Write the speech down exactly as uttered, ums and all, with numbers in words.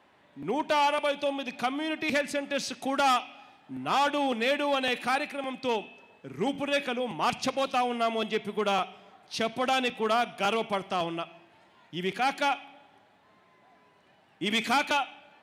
నూట అరవై తొమ్మిది కమ్యూనిటీ హెల్త్ సెంటర్స్ కూడా నాడు నేడు అనే కార్యక్రమంతో రూపురేఖలు మార్చబోతా ఉన్నాము అని చెప్పి కూడా చెప్పడానికి కూడా గర్వపడతా ఉన్నా. ఇవి కాక ఇవి కాక